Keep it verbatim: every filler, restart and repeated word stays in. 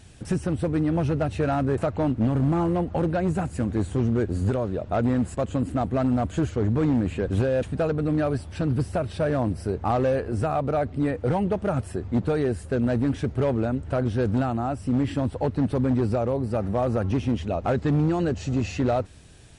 System sobie nie może dać rady z taką normalną organizacją tej służby zdrowia. A więc patrząc na plany na przyszłość, boimy się, że szpitale będą miały sprzęt wystarczający, ale zabraknie rąk do pracy. I to jest ten największy problem także dla nas i myśląc o tym, co będzie za rok, za dwa, za dziesięć lat. Ale te minione trzydzieści lat